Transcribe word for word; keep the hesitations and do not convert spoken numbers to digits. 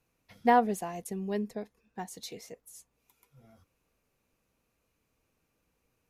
Now resides in Winthrop, Massachusetts.